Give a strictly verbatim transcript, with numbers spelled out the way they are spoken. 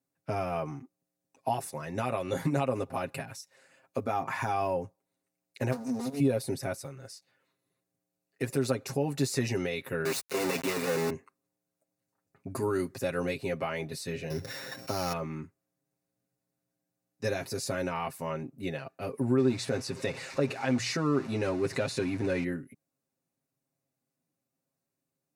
um, offline, not on the not on the podcast, about how, and you have some stats on this. If there's like twelve decision makers in a given group that are making a buying decision, um, that have to sign off on, you know, a really expensive thing. Like, I'm sure, you know, with Gusto, even though you're